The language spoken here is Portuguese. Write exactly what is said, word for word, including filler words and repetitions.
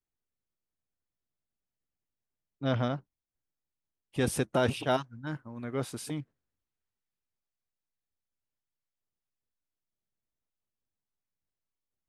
Aham. Que ia ser taxado, né? Um negócio assim.